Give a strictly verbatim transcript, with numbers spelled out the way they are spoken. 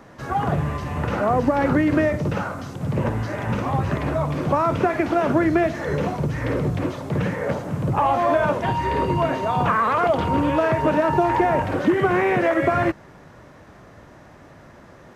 All right, remix. Five seconds left, remix. Oh, snap. Too late, but that's okay. Give him a hand, everybody.